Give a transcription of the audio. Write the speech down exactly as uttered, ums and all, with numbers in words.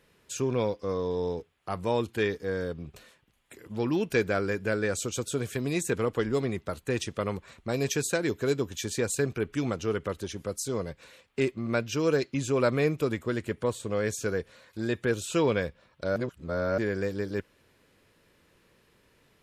sono uh, a volte uh, volute dalle, dalle associazioni femministe, però poi gli uomini partecipano, ma è necessario, credo, che ci sia sempre più maggiore partecipazione e maggiore isolamento di quelle che possono essere le persone, uh, le, le, le